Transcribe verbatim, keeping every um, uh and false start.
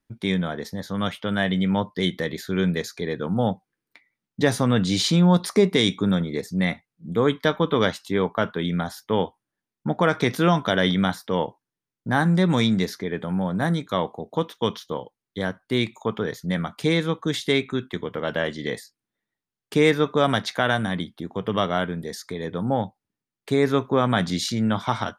っていうのはですね、その人なりに持っていたりするんですけれども、じゃあその自信をつけていくのにですね、どういったことが必要かと言いますと、もうこれは結論から言いますと、何でもいいんですけれども、何かをこうコツコツとやっていくことですね。まあ、継続していくっていうことが大事です。継続はまあ力なりっていう言葉があるんですけれども、継続はまあ自信の母